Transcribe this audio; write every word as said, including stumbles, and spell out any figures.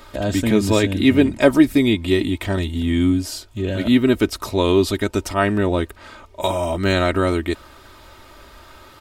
Yeah, because like even thing. everything you get, you kind of use. Yeah. Like even if it's closed, like at the time you're like, oh man, I'd rather get